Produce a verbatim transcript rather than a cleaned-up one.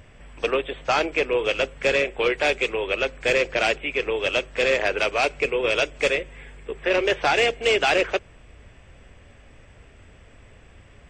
बलूचिस्तान के लोग अलग करें, कोयटा के लोग अलग करें, कराची के लोग अलग करें, हैदराबाद के लोग अलग करें, तो फिर हमें सारे अपने इदारे खत्म